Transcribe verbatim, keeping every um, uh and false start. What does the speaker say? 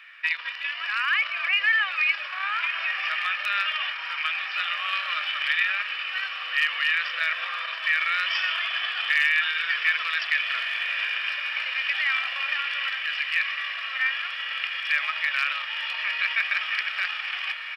Ay, siempre digo lo mismo. Samantha, te mando un saludo hasta Mérida y voy a estar por tus tierras el miércoles que entra. Dime que te llamo, ¿cómo se llama tu brano? ¿Ese quién? ¿Tu brano? Se llama Gerardo.